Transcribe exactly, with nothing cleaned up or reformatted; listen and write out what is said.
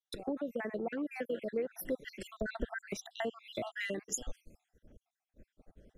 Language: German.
Über seine langjährige Lebensgeschichte habe er nicht eigentlich erwähnt.